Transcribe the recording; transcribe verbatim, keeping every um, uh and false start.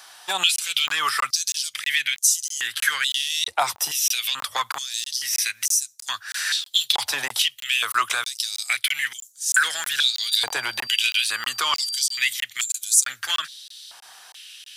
Rien ne serait donné au Choletais, déjà privé de Tilly et Curier. Artis vingt-trois points et Ellis dix-sept points ont porté l'équipe, mais Vloklavek a, a tenu bon. Laurent Villa regrettait le début de la deuxième mi-temps alors que son équipe menait de cinq points.